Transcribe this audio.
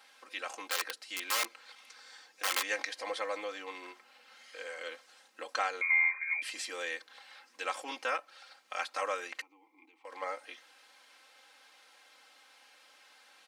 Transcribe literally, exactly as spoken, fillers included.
y la Junta de Castilla y León, en la medida en que estamos hablando de un eh, local edificio de, de la Junta, hasta ahora dedicado de forma